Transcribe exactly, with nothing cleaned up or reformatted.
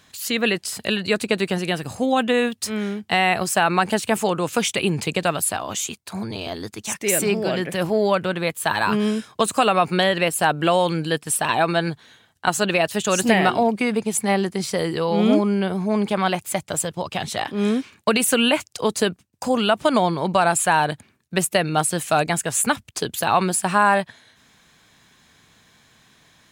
ser väldigt, eller jag tycker att du kan se ganska hård ut. Mm. Eh, och så här, man kanske kan få då första intrycket av att säga, åh shit, hon är lite kaxig Stenhård. och lite hård och du vet så här. Mm. Och så kollar man på mig, du vet så här blond, lite så här, ja men alltså du vet, förstår du, tänker man, åh gud vilken snäll liten tjej och mm. hon, hon kan man lätt sätta sig på kanske. Mm. Och det är så lätt att typ kolla på någon och bara så här bestämma sig för ganska snabbt typ så här, ja men så här